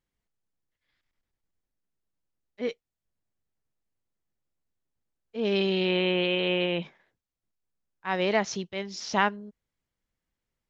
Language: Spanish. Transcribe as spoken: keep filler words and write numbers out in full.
Eh, eh, a ver, así pensando.